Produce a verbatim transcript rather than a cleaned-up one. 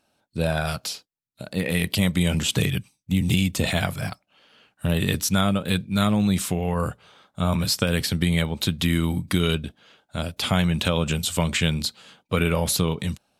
that it, it can't be understated. You need to have that, right? It's not, it not only for um, aesthetics and being able to do good uh, time intelligence functions, but it also imp-